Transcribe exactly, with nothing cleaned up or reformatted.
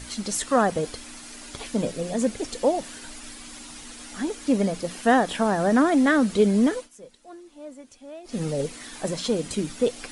should describe it definitely as a bit off. I've given it a fair trial, and I now denounce it unhesitatingly as a shade too thick.